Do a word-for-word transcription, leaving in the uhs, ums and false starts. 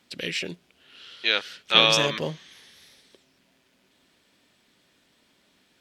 Masturbation. Yeah. For um, example.